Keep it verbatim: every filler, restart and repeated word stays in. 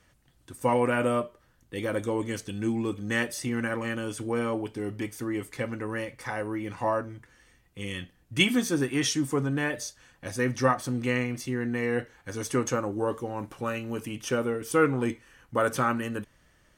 To follow that up, they got to go against the new look Nets here in Atlanta as well with their big three of Kevin Durant, Kyrie, and Harden. And defense is an issue for the Nets as they've dropped some games here and there as they're still trying to work on playing with each other. Certainly, by the time they end the